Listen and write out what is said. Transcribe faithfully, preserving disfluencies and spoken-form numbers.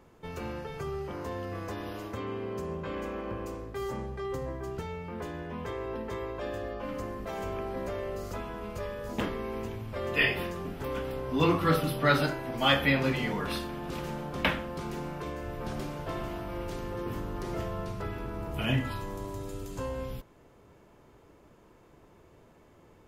Dave, a little Christmas present from my family to yours. Thanks.